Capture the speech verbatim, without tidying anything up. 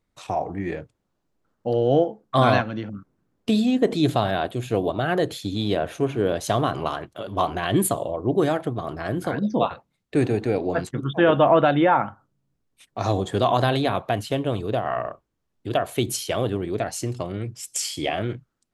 考虑。哦，哪两嗯，个地方？第一个地方呀，就是我妈的提议呀，说是想往南，呃，往南走。如果要是往南走的话，南走，对对对，我们从那岂不是要到澳大利亚？啊，我觉得澳大利亚办签证有点儿有点儿费钱，我就是有点儿心疼钱。